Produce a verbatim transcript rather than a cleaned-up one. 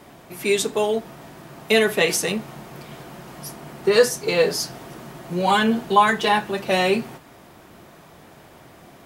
fusible interfacing. This is one large applique